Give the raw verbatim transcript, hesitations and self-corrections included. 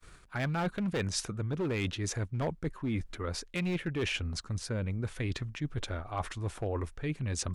I am now convinced that the Middle Ages have not bequeathed to us any traditions concerning the fate of Jupiter after the fall of paganism.